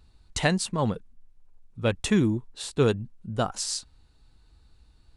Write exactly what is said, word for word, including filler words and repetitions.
tense moment. The two stood thus.